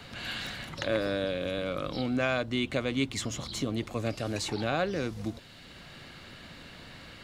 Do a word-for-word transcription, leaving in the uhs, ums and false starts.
Euh, on a des cavaliers qui sont sortis en épreuve internationale, beaucoup.